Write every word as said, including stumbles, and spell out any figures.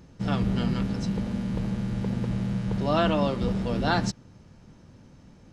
Oh, no, not cutscene. Blood all over the floor. That's